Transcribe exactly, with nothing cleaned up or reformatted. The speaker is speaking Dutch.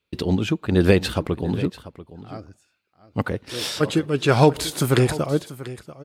dit onderzoek, in dit wetenschappelijk onderzoek? Wetenschappelijk onderzoek. Oké. Okay. Wat je, wat je hoopt te verrichten uit.